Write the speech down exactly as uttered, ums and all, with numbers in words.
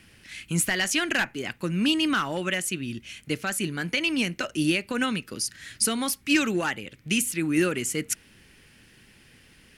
Instalación rápida, con mínima obra civil, de fácil mantenimiento y económicos. Somos Pure Water, distribuidores, etcétera.